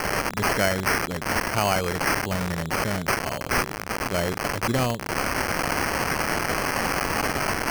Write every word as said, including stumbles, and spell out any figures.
describes like how I would explain an insurance policy. Right? If you don't